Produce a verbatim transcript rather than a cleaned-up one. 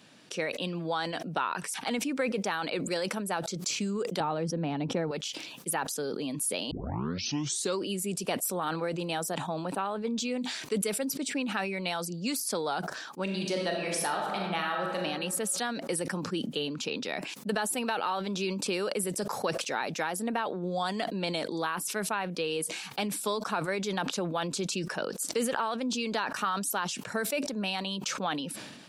manicure in one box. And if you break it down, it really comes out to two dollars a manicure, which is absolutely insane. So easy to get salon-worthy nails at home with Olive and June. The difference between how your nails used to look when you did them yourself and now with the Mani system is a complete game changer. The best thing about Olive and June too is it's a quick dry. Dries in about one minute, lasts for five days, and full coverage in up to one to two coats. Visit olive and june dot com slash perfect mani twenty